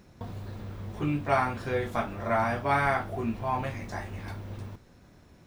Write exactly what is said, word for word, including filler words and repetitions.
คุณปรางเคยฝันร้ายว่าคุณพ่อไม่หายใจไหมครับ